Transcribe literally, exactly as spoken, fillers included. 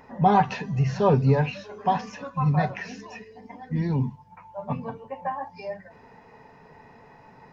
But the soldiers passed the next year.